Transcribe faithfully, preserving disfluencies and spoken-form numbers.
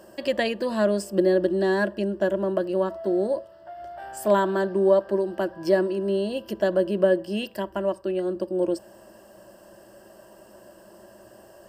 Kita itu harus benar-benar pintar membagi waktu. Selama dua puluh empat jam ini kita bagi-bagi kapan waktunya untuk ngurus